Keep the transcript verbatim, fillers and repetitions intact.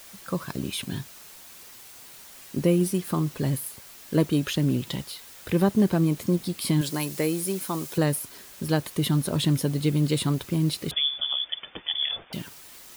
Kochaliśmy. Daisy von Pless. Lepiej przemilczeć. Prywatne pamiętniki księżnej Daisy von Pless z lat tysiąc osiemset dziewięćdziesiąt piąty do